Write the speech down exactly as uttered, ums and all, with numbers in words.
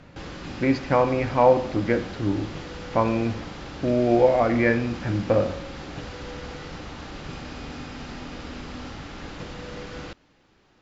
Please tell me how to get to Fang Huo Yuan Temple.